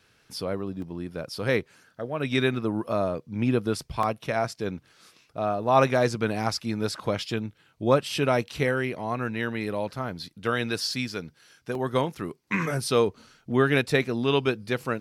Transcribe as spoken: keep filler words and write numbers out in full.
So I really do believe that. So, hey, I want to get into the uh, meat of this podcast. And uh, a lot of guys have been asking this question: what should I carry on or near me at all times during this season that we're going through? And so we're going to take a little bit different